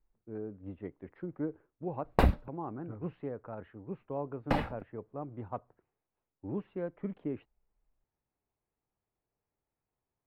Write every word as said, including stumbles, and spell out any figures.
e, diyecektir. Çünkü bu hat tamamen evet. Rusya'ya karşı, Rus doğalgazına karşı yapılan bir hat. Rusya, Türkiye